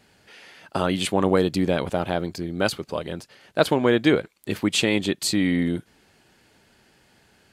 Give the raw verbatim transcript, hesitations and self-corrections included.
Uh, you just want a way to do that without having to mess with plugins. That's one way to do it. If we change it to